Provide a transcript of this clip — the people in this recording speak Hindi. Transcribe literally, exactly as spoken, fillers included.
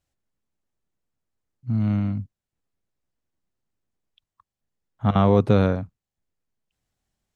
हम्म। हाँ वो तो है।